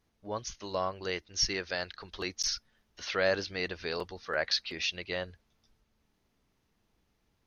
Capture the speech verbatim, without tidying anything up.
Once the long latency event completes, the thread is made available for execution again.